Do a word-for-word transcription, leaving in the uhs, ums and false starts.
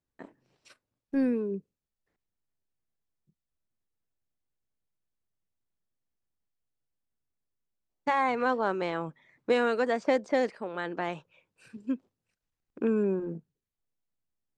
อืมใช่มากกว่าแมวแมวมันก็จะเชิดเชิดของมันไปอืม